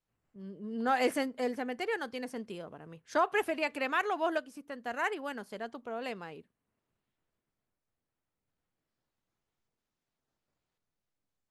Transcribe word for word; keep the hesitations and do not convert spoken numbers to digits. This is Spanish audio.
No, el, cen- el cementerio no tiene sentido para mí. Yo prefería cremarlo, vos lo quisiste enterrar y bueno, será tu problema ir.